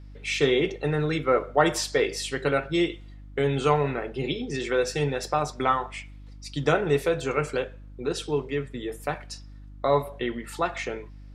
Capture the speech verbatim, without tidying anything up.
shade, and then leave a white space. Je vais colorier une zone grise et je vais laisser un espace blanche, ce qui donne l'effet du reflet. This will give the effect of a reflection